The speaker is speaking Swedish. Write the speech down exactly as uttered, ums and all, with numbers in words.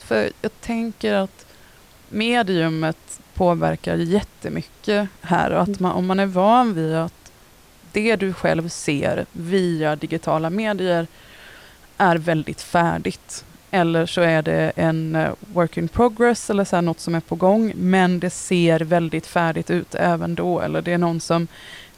För jag tänker att mediumet påverkar jättemycket här. Och att man, om man är van vid att det du själv ser via digitala medier är väldigt färdigt. Eller så är det en work in progress eller så här något som är på gång. Men det ser väldigt färdigt ut även då. Eller det är någon som